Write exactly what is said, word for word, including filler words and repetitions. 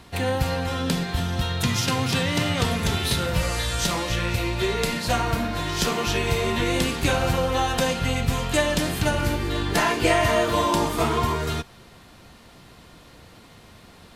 Tout changer en douceur, changer les âmes, changer les cœurs avec des bouquets de fleurs. La guerre au vent.